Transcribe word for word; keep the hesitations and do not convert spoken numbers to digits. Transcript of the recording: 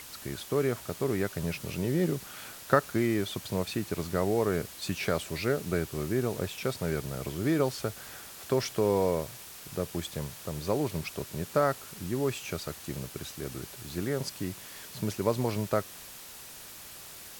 история, в которую я, конечно же, не верю, как и, собственно, во все эти разговоры сейчас уже, до этого верил, а сейчас, наверное, разуверился в то, что, допустим, там с Залужным что-то не так, его сейчас активно преследует Зеленский. В смысле, возможно, так